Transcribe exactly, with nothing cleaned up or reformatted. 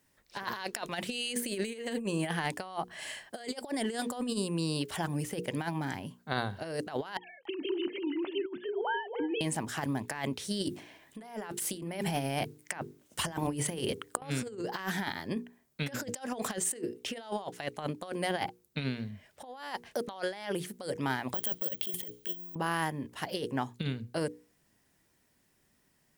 อ่ากลับมาที่ซีรีส์เรื่องนี้นะคะก็เออเรียกว่าในเรื่องก็มีมีพลังวิเศษกันมากมายอ่าเออแต่ว่าเป็นสำคัญเหมือนกันที่ได้รับซีนไม่แพ้กับพลังวิเศษก็คืออาหารก็คือเจ้าทงคัตสึที่เราบอกไปตอนต้นนี่แหละเพราะว่าเออตอนแรกที่เปิดมามันก็จะเปิดที่เซตติ้งบ้านพระเอกเนาะเออ